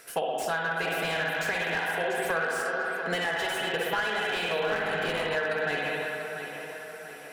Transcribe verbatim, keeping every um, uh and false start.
fold. So I'm a big fan of training that fold first, and then I just need to find an angle where I can get in there with my